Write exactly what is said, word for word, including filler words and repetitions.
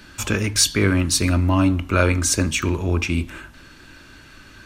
After experiencing a mind-blowing sensual orgy,